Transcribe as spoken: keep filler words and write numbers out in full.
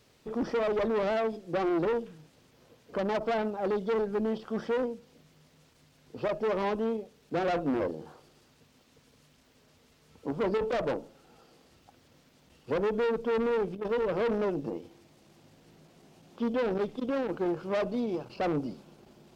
Couché à Yalouraz, dans le lait. Quand ma femme allait dire venue se coucher, j'étais rendu dans la gnelle. On ne faisait pas bon. J'avais beau tourner, virer, remonter. Qui donc, mais qui donc, je dois dire samedi.